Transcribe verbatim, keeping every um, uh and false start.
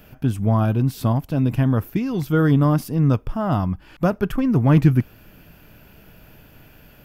is wide and soft, and the camera feels very nice in the palm, but between the weight of the